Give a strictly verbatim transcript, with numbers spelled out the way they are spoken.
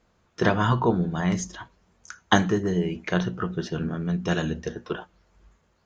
Trabaja como maestra, antes de dedicarse profesionalmente a la literatura.